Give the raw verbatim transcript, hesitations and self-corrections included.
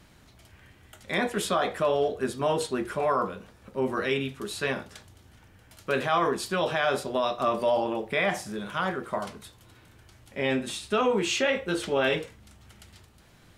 Anthracite coal is mostly carbon, over eighty percent. But however, it still has a lot of volatile gases in it, hydrocarbons. And the stove is shaped this way